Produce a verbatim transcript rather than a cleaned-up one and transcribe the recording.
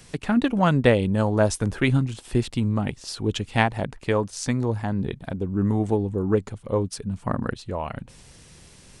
I counted one day no less than three hundred fifty mice which a cat had killed single-handed at the removal of a rick of oats in a farmer's yard.